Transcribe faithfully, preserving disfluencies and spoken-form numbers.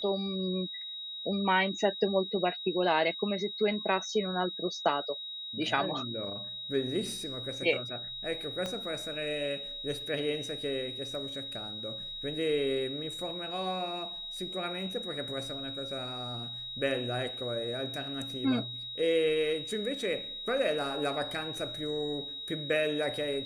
tutto un, un mindset molto particolare, è come se tu entrassi in un altro stato, diciamo. Bello, bellissima questa Sì. cosa. Ecco, questa può essere l'esperienza che, che stavo cercando. Quindi mi informerò sicuramente perché può essere una cosa bella, ecco, e alternativa. Mm. E tu invece, qual è la, la vacanza più, più bella che hai,